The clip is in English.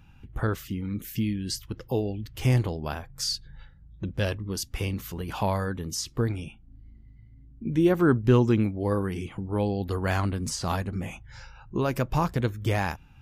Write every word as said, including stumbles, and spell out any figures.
perfume fused with old candle wax. The bed was painfully hard and springy. The ever-building worry rolled around inside of me, like a pocket of gas.